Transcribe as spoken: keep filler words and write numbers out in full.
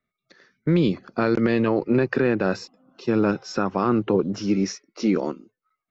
Mi, almenaŭ, ne kredas, ke la savanto diris tion.